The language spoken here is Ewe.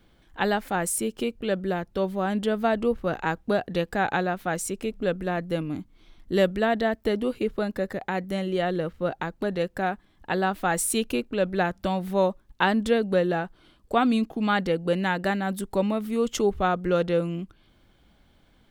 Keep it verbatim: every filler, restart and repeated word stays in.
alafa asieke kple blaetɔ̃-vɔ-adre va ɖo ƒe akpe ɖeka alafa asieke kple blaade me. Le blaɖatedoxi ƒe ŋkeke adelia le ƒe akpe ɖeka alafa asieke kple blaetɔ̃-vɔ-adre gbe la, Kwame Nkrumah ɖe gbe na Ghana dukɔmeviwo tso woƒe ablɔɖe ŋu.